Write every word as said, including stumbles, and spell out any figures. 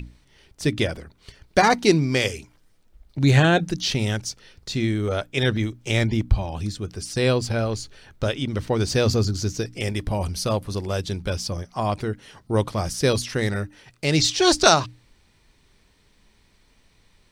together. Back in May, we had the chance to uh, interview Andy Paul. He's with the Sales House, but even before the Sales House existed, Andy Paul himself was a legend, best-selling author, world-class sales trainer, and he's just a